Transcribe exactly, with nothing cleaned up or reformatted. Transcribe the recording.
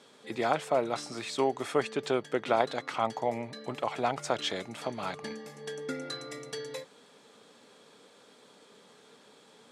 Im Idealfall lassen sich so gefürchtete Begleiterkrankungen und auch Langzeitschäden vermeiden.